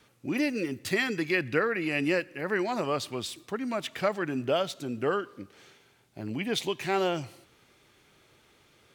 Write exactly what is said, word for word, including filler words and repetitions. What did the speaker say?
We didn't intend to get dirty, and yet every one of us was pretty much covered in dust and dirt, and, and we just looked kind of